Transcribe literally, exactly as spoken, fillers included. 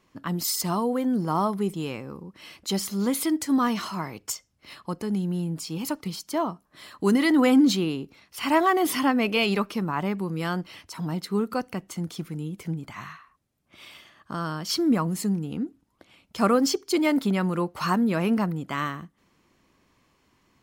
I'm so in love with you. Just listen to my heart. 어떤 의미인지 해석되시죠? 오늘은 왠지 사랑하는 사람에게 이렇게 말해보면 정말 좋을 것 같은 기분이 듭니다. 아, 신명숙님, 결혼 십 주년 기념으로 괌 여행 갑니다.